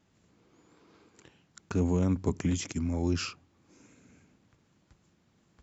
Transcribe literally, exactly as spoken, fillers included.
квн по кличке малыш